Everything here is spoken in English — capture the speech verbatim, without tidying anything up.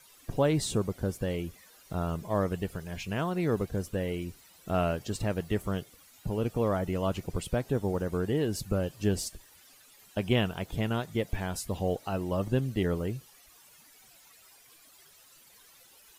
place, or because they um, are of a different nationality, or because they uh, just have a different political or ideological perspective, or whatever it is. But just, again, I cannot get past the whole, I love them dearly.